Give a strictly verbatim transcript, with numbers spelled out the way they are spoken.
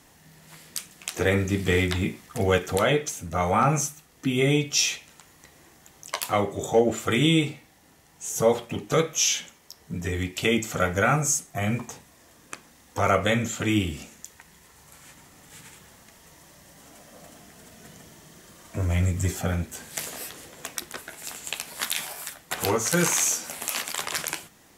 Trendy Baby Wet Wipes, Balanced pH, Alcohol Free, Soft to Touch, Delicate Fragrance and Paraben Free. Many different process.